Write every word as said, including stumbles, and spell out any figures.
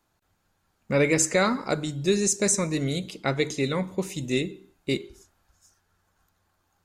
Madagascar abrite deux espèces endémiques avec les Lamprophidés et '.